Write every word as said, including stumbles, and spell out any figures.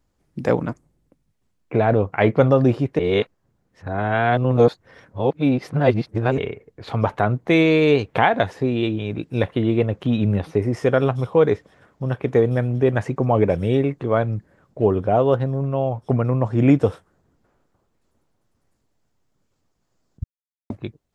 de una. Claro, ahí cuando dijiste, eh, son unos hobbies, no, y- dale, son bastante caras, sí, las que lleguen aquí, y no sé si serán las mejores. Unas que te venden así como a granel, que van colgados en unos, como en unos hilitos.